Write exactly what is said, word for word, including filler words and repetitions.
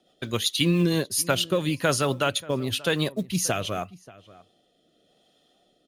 gościnny, Staszkowi kazał dać pomieszczenie u pisarza.